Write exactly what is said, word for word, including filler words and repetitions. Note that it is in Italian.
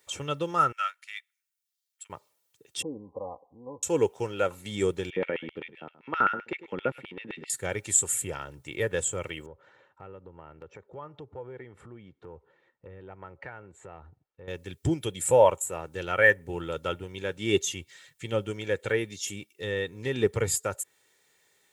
C'è una domanda che insomma c'entra non solo con l'avvio dell'era ibrida, ma anche con la fine degli scarichi soffianti. E adesso arrivo alla domanda, cioè quanto può aver influito eh, la mancanza eh, del punto di forza della Red Bull dal duemiladieci fino al duemilatredici eh, nelle prestazioni